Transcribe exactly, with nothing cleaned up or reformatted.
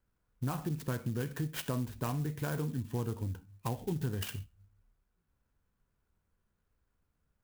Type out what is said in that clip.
Nach dem Zweiten Weltkrieg stand Damenbekleidung im Vordergrund, auch Unterwäsche.